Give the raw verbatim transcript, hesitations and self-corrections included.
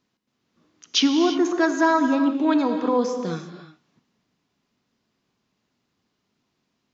Чего ты сказал? Я не понял просто.